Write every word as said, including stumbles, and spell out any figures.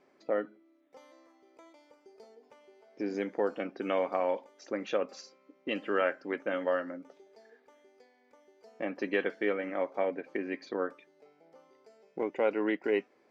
Start. This is important to know how slingshots interact with the environment and to get a feeling of how the physics work. We'll try to recreate